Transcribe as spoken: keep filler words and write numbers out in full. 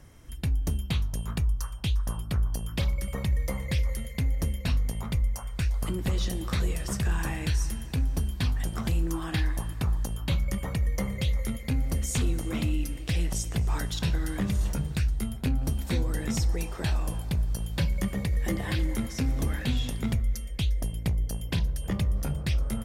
Envision clear skies and clean water. See rain kiss the parched earth. Forests regrow and animals flourish.